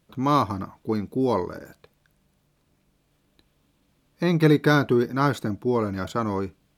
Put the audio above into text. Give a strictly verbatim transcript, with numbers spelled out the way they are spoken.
maahan kuin kuolleet. Enkeli kääntyi naisten puolen ja sanoi,